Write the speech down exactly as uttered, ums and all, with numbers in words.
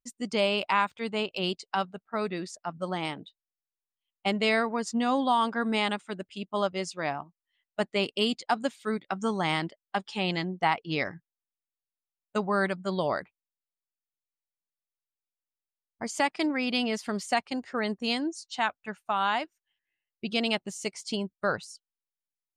is the day after they ate of the produce of the land. And there was no longer manna for the people of Israel, but they ate of the fruit of the land of Canaan that year. The word of the Lord. Our second reading is from Second Corinthians chapter five, beginning at the sixteenth verse.